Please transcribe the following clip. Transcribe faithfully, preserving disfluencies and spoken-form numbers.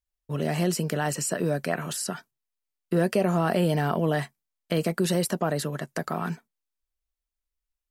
kuulija helsinkiläisessä yökerhossa. Yökerhoa ei enää ole, eikä kyseistä parisuhdettakaan.